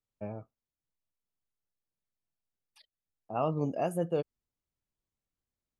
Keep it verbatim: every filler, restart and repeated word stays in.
Ja. Ja, so ein R Z